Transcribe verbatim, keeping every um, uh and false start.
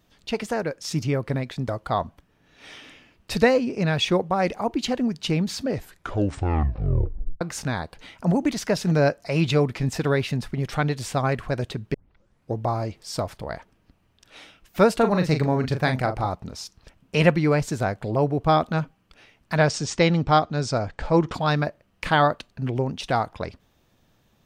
Check us out at c t o connection dot com. Today, in our short bite, I'll be chatting with James Smith, co-founder of Bugsnag, and we'll be discussing the age-old considerations when you're trying to decide whether to build or buy software. First, I want to take a moment to thank our partners. A W S is our global partner, and our sustaining partners are CodeClimate, Carrot, and LaunchDarkly.